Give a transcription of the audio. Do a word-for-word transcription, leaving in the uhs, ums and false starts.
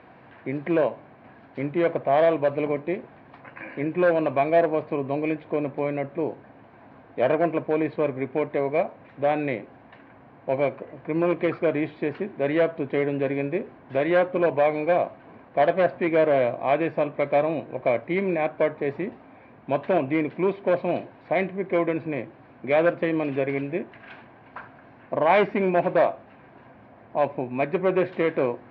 ఇంట్లో ఇంటి యొక్క తాళాలు బద్దలు కొట్టి ఇంట్లో ఉన్న బంగారు వస్తువులు దొంగిలించుకొని పోయినట్లు ఎర్రగుంట్ల పోలీసు వారికి రిపోర్ట్ ఇవ్వగా దాన్ని ఒక క్రిమినల్ కేసుగా రిజిస్టర్ చేసి దర్యాప్తు చేయడం జరిగింది. దర్యాప్తులో భాగంగా కడప ఎస్పీ గారి ఆదేశాల ప్రకారం ఒక టీంని ఏర్పాటు చేసి మొత్తం దీని క్లూస్ కోసం సైంటిఫిక్ ఎవిడెన్స్ని గ్యాదర్ చేయమని జరిగింది. Roy Singh Mehta of Madhya Pradesh state